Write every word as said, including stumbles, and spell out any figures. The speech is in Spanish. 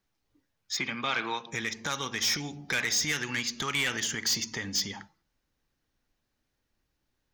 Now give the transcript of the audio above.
Sin embargo, el estado de Shu carecía de una historia de su existencia.